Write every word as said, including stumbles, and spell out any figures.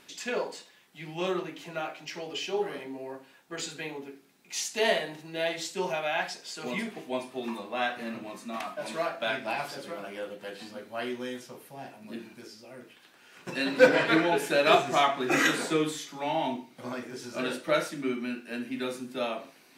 tilt, you literally cannot control the shoulder right. anymore, versus being able to extend, now you still have access. So once, if you one's pulling the lat in and one's not. That's right. Back. He laughs at me when I get out of bed. She's like, "Why are you laying so flat?" I'm like, yeah. "This is arch." And he won't set up properly. He's just so strong I'm like, this is on it. his pressing movement, and he doesn't. Uh,